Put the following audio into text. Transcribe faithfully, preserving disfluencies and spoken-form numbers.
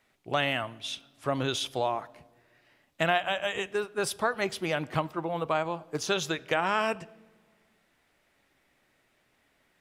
lambs from his flock. And I, I, it, this part makes me uncomfortable in the Bible. It says that God